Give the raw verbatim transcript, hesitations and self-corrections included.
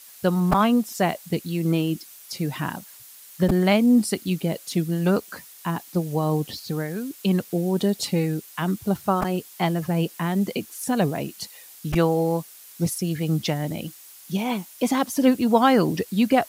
the mindset that you need to have, the lens that you get to look at the world through in order to amplify, elevate, and accelerate your receiving journey. Yeah, it's absolutely wild. You get